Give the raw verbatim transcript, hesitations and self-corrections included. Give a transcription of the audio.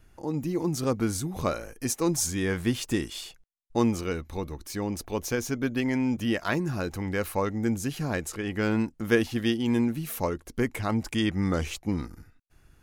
und die unserer Besucher ist uns sehr wichtig. Unsere Produktionsprozesse bedingen die Einhaltung der folgenden Sicherheitsregeln, welche wir Ihnen wie folgt bekannt geben möchten.